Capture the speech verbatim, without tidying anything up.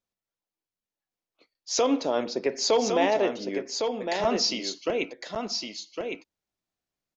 Sometimes I get so Sometimes mad at you, I get so I mad can't see you. straight. I can't see straight.